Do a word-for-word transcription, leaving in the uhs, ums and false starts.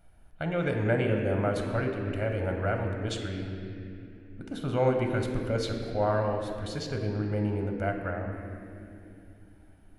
I know that in many of them I was credited with having unraveled the mystery, but this was only because Professor Quarles persisted in remaining in the background.